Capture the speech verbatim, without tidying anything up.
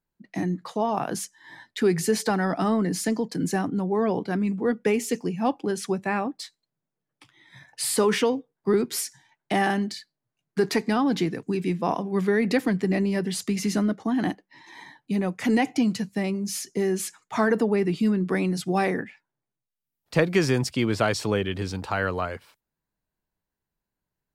and claws to exist on our own as singletons out in the world. I mean, we're basically helpless without social groups and the technology that we've evolved. We're very different than any other species on the planet. You know, connecting to things is part of the way the human brain is wired. Ted Kaczynski was isolated his entire life.